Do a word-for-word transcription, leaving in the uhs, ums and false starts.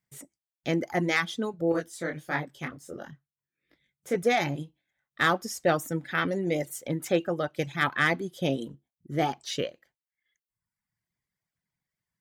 and a National Board Certified Counselor. Today, I'll dispel some common myths and take a look at how I became that chick.